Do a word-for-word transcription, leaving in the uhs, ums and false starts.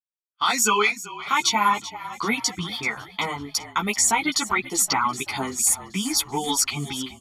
Hi, Zoe. Hi, Chad. Great to be here, and I'm excited to break this down because these rules can be